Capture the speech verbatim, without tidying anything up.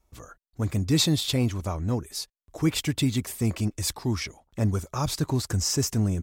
When conditions change without notice, quick strategic thinking is crucial. And with obstacles consistently